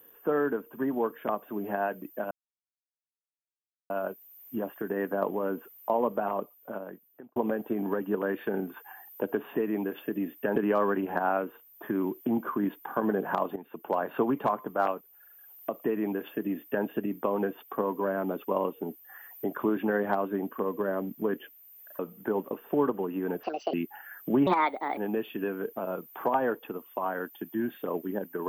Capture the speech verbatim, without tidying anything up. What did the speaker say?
third of three workshops we had uh, uh, yesterday that was all about uh, implementing regulations that the state and the city's density already has to increase permanent housing supply. So we talked about updating the city's density bonus program as well as an inclusionary housing program, which uh, build affordable units in the city. We had an initiative uh, prior to the fire to do so. We had the